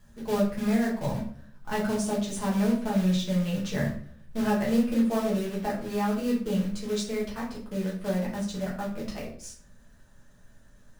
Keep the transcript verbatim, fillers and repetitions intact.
or chimerical. Icons such as have no foundation in nature, nor have any conformity with that reality of being to which they are tactically referred as to their archetypes.